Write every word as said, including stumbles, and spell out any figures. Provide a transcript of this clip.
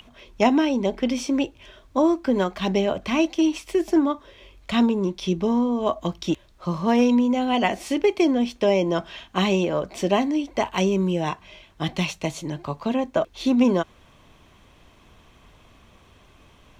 病の苦しみ、多くの壁を体験しつつも、神に希望を置き、微笑みながらすべての人への愛を貫いた歩みは、私たちの心と日々の